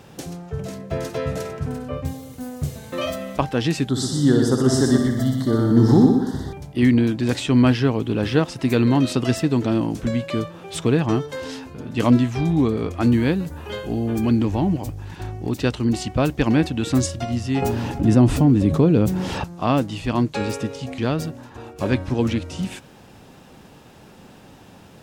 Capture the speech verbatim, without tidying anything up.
Partager, c'est aussi euh, s'adresser à des publics euh, nouveaux. Et une des actions majeures de l'A G E R, c'est également de s'adresser donc au public euh, scolaire, hein, euh, des rendez-vous euh, annuels au mois de novembre au théâtre municipal permettent de sensibiliser les enfants des écoles à différentes esthétiques jazz avec pour objectif